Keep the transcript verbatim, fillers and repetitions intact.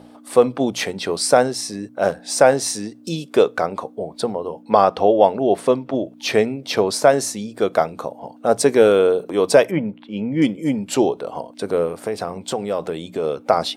分布全球三十呃三十一个港口哦，这么多码头网络分布全球三十一个港口哈、哦。那这个有在运营运运作的哈、哦，这个非常重要的一个大型